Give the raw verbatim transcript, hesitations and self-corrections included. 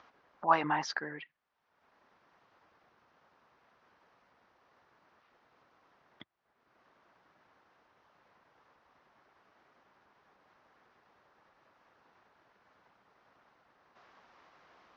Boy, am I screwed.